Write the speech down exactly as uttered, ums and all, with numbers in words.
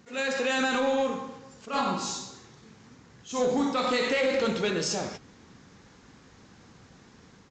Luister in mijn oor, Frans. Zo goed dat jij tijd kunt winnen, zeg.